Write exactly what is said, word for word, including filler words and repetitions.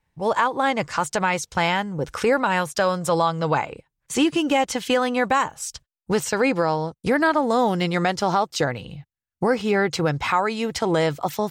We'll outline a customized plan with clear milestones along the way, so you can get to feeling your best. With Cerebral, you're not alone in your mental health journey. We're here to empower you to live a fulfilled